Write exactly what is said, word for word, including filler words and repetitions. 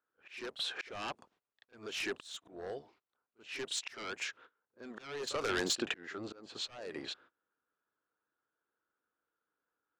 ship's shop, and the ship's school, the ship's church, and various other institutions and societies.